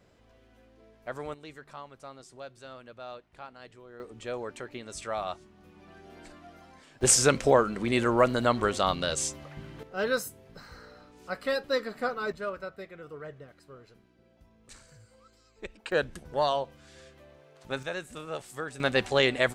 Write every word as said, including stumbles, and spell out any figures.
Everyone leave your comments on this web zone about Cotton Eye Joe or Turkey in the Straw. This is important. We need to run the numbers on this. I just... I can't think of Cotton Eye Joe without thinking of the Rednecks version. It could... Well... But that is the version that they play in every...